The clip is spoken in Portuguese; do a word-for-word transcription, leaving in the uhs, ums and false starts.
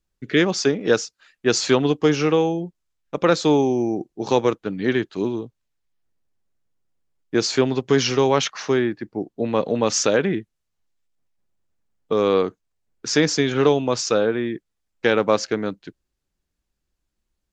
Incrível, sim. E esse, esse filme depois gerou. Aparece o, o Robert De Niro e tudo. Esse filme depois gerou, acho que foi tipo uma, uma série. Uh, sim, sim, gerou uma série que era basicamente tipo,